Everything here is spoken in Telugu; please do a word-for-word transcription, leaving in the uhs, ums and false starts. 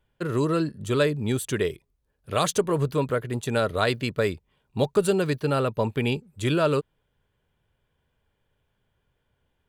రూరల్ జులై న్యూస్ టుడే, రాష్ట్ర ప్రభుత్వం ప్రకటించిన రాయితీపై మొక్కజొన్న విత్తనాల పంపిణీ జిల్లాలో